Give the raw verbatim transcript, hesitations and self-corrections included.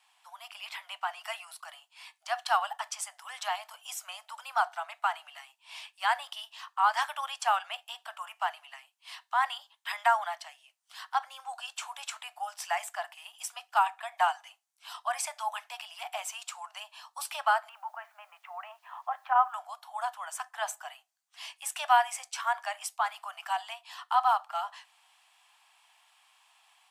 धोने के लिए ठंडे पानी का यूज करें। जब चावल अच्छे से धुल जाए तो इसमें दुगनी मात्रा में पानी मिलाएं, यानी कि आधा कटोरी चावल में एक कटोरी पानी मिलाएं। पानी ठंडा होना चाहिए। अब नींबू के छोटे छोटे गोल स्लाइस करके इसमें काट कर डाल दें और इसे दो घंटे के लिए ऐसे ही छोड़ दें। उसके बाद नींबू को इसमें निचोड़ें और चावलों को थोड़ा थोड़ा सा क्रश करें। इसके बाद इसे छान कर इस पानी को निकाल लें। अब आपका